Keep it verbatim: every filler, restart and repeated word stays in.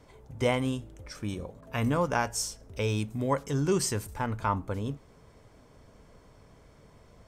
Denny Trio. I know that's a more elusive pen company.